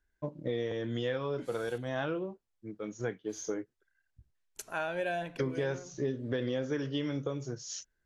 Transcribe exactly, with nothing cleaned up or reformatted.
eh, miedo de perderme algo, entonces aquí estoy. Ah, mira, qué ¿Tú qué bueno. has, eh, venías del gym entonces?